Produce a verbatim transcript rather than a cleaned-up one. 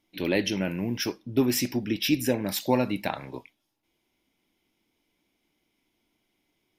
legge un annuncio dove si pubblicizza una scuola di tango.